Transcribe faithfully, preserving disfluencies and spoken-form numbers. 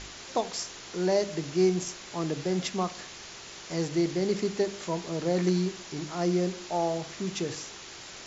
Stocks led the gains on the benchmark as they benefited from a rally in iron ore futures.